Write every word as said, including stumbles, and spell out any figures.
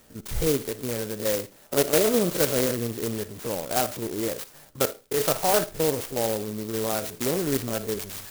take at the end of the day. Like, like everyone says, like, everything's in your control. It absolutely is. But it's a hard pill to swallow when you realize that the only reason my business is